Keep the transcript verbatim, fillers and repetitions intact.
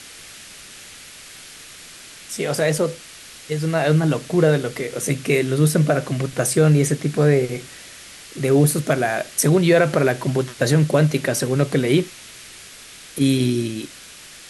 Sí, o sea, eso es una, es una locura de lo que, o sea, que los usen para computación y ese tipo de, de usos para la, según yo era para la computación cuántica, según lo que leí.